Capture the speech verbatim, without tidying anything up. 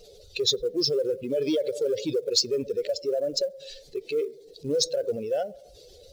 que se propuso desde el primer día que fue elegido presidente de Castilla-La Mancha, de que nuestra comunidad